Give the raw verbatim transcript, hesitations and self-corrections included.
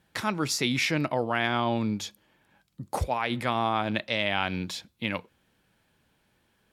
conversation around Qui-Gon and, you know,